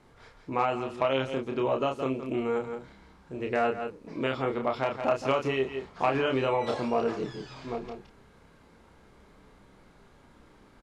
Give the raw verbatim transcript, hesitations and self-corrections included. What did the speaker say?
ما از فارغ هستم به دعا دستم دیگه میخوایم که بخیر تاثیرات عالی را میدم به تنبال دیگه.